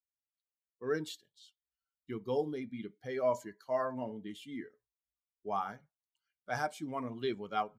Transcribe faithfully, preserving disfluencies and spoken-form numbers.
For instance, your goal may be to pay off your car loan this year. Why? Perhaps you want to live without